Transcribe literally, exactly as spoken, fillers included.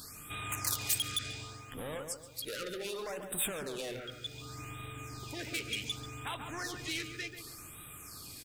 Let's get out of the way of the light to turn again. Wait, how great do you think